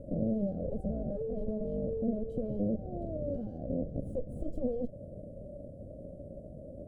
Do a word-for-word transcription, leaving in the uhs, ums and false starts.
you know, it's more of a cradling, nurturing um, situation.